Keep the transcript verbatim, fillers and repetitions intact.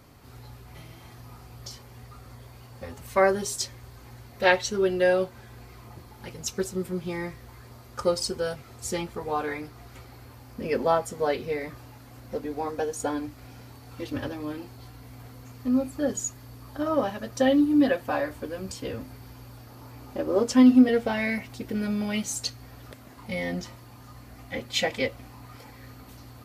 And at the farthest back to the window, I can spritz them from here, close to the sink for watering. They get lots of light here. They'll be warmed by the sun. Here's my other one. And what's this? Oh, I have a tiny humidifier for them too. I have a little tiny humidifier keeping them moist, and I check it